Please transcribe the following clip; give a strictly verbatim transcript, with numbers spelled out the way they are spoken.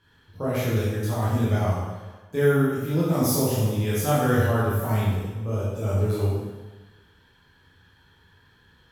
pressure that you're talking about, there, if you look on social media, it's not very hard to find it, but uh, there's a